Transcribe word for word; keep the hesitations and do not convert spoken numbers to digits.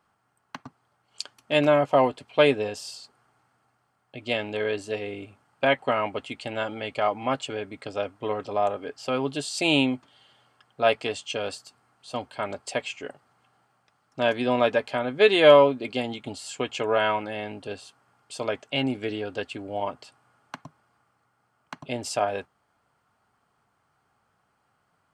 And now if I were to play this, again, there is a background, but you cannot make out much of it because I've blurred a lot of it. So it will just seem like it's just some kind of texture. Now if you don't like that kind of video, again, you can switch around and just select any video that you want inside it.